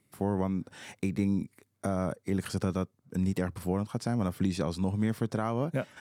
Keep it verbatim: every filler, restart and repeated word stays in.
voor. Want ik denk uh, eerlijk gezegd dat dat niet erg bevorderend gaat zijn. Maar dan verlies je alsnog meer vertrouwen. Ja.